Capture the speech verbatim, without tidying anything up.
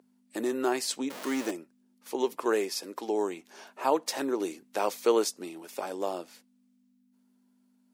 And in thy sweet breathing, full of grace and glory, how tenderly thou fillest me with thy love.